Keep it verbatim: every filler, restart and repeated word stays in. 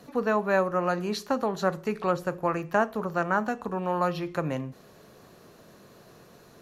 Podeu veure la llista dels articles de qualitat ordenada cronològicament.